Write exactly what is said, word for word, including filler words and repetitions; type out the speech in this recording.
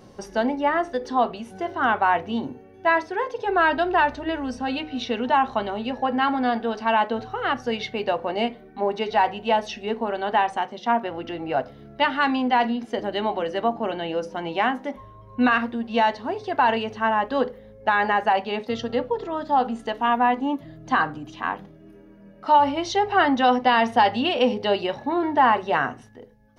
استان یزد تا بیست فروردین. در صورتی که مردم در طول روزهای پیش رو در خانه‌های خود نمانند و ترددها افزایش پیدا کنه، موج جدیدی از شیوع کرونا در سطح شهر به وجود میاد. به همین دلیل ستاد مبارزه با کرونا استان یزد محدودیت‌هایی که برای تردد در نظر گرفته شده بود رو تا بیست فروردین تمدید کرد. کاهش پنجاه درصدی اهدای خون در یزد.